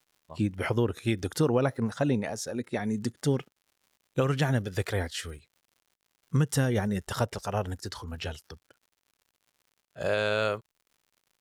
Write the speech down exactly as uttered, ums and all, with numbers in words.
أكيد بحضورك أكيد دكتور، ولكن خليني أسألك يعني دكتور، لو رجعنا بالذكريات شوي، متى يعني اتخذت القرار أنك تدخل مجال الطب؟ أه